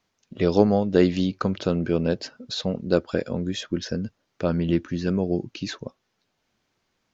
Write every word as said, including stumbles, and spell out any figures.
Les romans d'Ivy Compton-Burnett sont, d'après Angus Wilson, parmi les plus amoureux qui soient.